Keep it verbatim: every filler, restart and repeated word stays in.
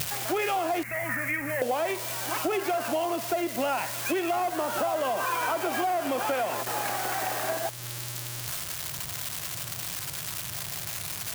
We don't hate those of you who are white. We just want to stay black. We love my color. I just love myself.